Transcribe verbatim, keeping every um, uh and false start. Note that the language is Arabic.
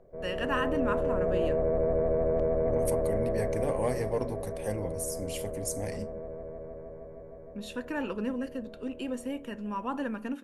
ده غادة عادل معاه في العربية. فكرني بيها كده، اه هي برضو كانت حلوة بس مش فاكر اسمها ايه. مش فاكرة الأغنية والله كانت بتقول ايه، بس هي كانت مع بعض لما كانوا في